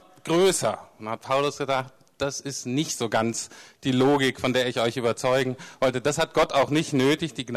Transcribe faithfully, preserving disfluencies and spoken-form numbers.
größer. Na, Paulus gedacht, das ist nicht so ganz die Logik, von der ich euch überzeugen wollte. Das hat Gott auch nicht nötig. Die